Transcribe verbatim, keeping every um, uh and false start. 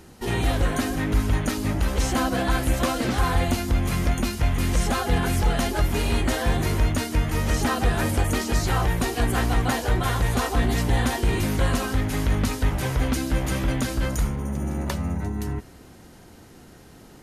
Ich habe Angst vor dem Hai. Ich habe Angst vor Endorphinen. Ich habe Angst, dass ich es schaffe und ganz einfach weitermache, aber nicht mehr liebe.